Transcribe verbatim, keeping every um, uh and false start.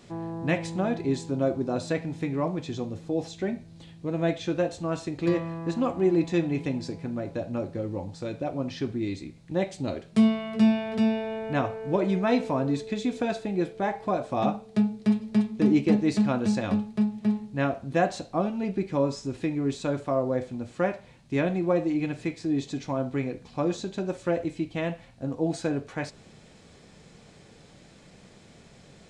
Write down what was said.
Next note is the note with our second finger on, which is on the fourth string. We want to make sure that's nice and clear. There's not really too many things that can make that note go wrong, so that one should be easy. Next note. Now, what you may find is, because your first finger's back quite far, that you get this kind of sound. Now, that's only because the finger is so far away from the fret. The only way that you're going to fix it is to try and bring it closer to the fret if you can, and also to press